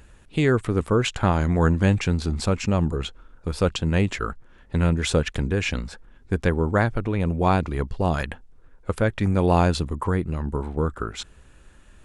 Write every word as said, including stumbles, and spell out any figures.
Here, for the first time, were inventions in such numbers, of such a nature, and under such conditions, that they were rapidly and widely applied, affecting the lives of a great number of workers.